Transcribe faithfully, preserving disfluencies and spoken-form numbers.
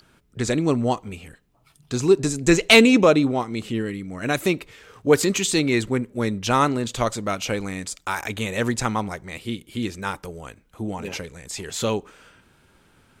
does anyone want me here? Does, does does anybody want me here anymore? And I think what's interesting is when, when John Lynch talks about Trey Lance, I, again, every time I'm like, man, he he is not the one who wanted yeah. Trey Lance here. So